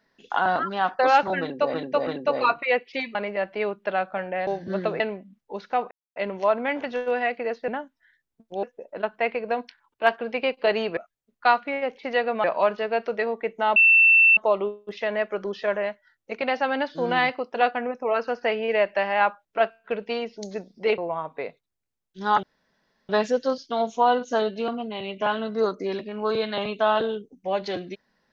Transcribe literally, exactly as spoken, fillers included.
आ, में आपको स्नो उत्तराखंड मिल तो जाएगी तो मिल तो जाएगी। काफी अच्छी मानी जाती है उत्तराखंड है, वो मतलब हम्म। इन, उसका एनवायरमेंट जो है कि जैसे ना, वो लगता है कि एकदम प्रकृति के करीब है। काफी अच्छी जगह मा- और जगह तो देखो कितना पॉल्यूशन है, प्रदूषण है। लेकिन ऐसा मैंने सुना हम्म। है कि उत्तराखंड में थोड़ा सा सही रहता है, आप प्रकृति स- देखो वहां पे। हाँ, वैसे तो स्नोफॉल सर्दियों में नैनीताल में भी होती है, लेकिन वो ये नैनीताल बहुत जल्दी